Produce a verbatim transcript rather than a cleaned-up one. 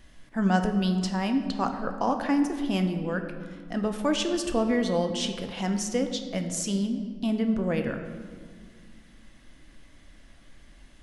Her mother, meantime, taught her all kinds of handiwork, and before she was twelve years old, she could hemstitch and seam and embroider.